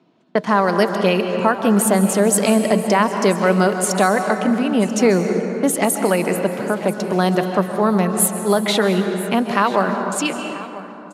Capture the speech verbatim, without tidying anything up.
The power liftgate, parking sensors, and adaptive remote start are convenient too. This Escalade is the perfect blend of performance, luxury, and power. See